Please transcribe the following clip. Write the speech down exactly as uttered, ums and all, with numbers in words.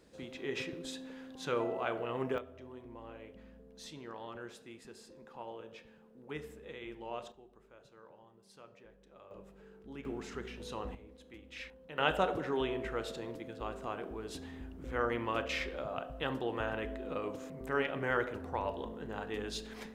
speech issues. So I wound up doing my senior honors thesis in college with a law school professor on the subject of legal restrictions on hate speech. And I thought it was really interesting because I thought it was very much uh, emblematic of a very American problem, and that is